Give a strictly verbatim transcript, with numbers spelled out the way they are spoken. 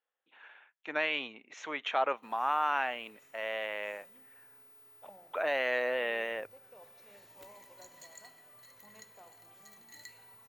Que nem Sweet Child of Mine, é... é...